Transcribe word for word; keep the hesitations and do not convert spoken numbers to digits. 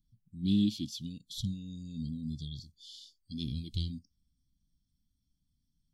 Mais effectivement, sans, maintenant on est dans, on est, on est quand même